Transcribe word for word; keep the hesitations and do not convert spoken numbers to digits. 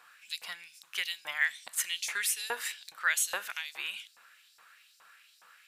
that can get in there. It's an intrusive, aggressive ivy.